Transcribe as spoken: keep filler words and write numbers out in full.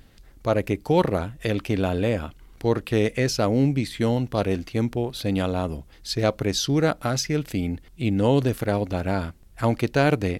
para que corra el que la lea, porque es aún visión para el tiempo señalado. Se apresura hacia el fin y no defraudará. Aunque tarde,